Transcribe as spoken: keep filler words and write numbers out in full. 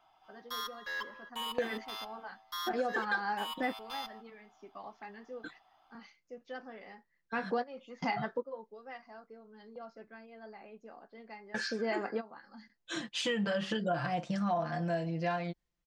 的这个药企说他们利润太高了，要把在国外的利润提高，反正就哎就折腾人。而国内集采还不够，国外还要给我们药学专业的来一脚，真感觉世界要完了。是的，是的，哎，挺好玩的。你这样一